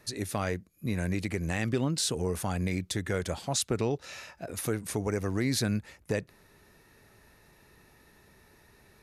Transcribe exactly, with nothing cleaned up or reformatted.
If I, you know, need to get an ambulance or if I need to go to hospital uh, for, for whatever reason, that